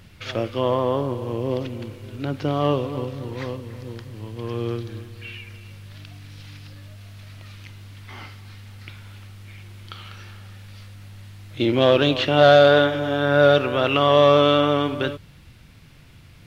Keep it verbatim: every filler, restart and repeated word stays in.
فغان نداشت. بیمار کربلا به